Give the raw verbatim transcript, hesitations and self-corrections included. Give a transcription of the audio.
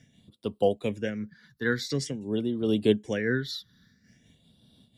the bulk of them. There are still some really, really good players.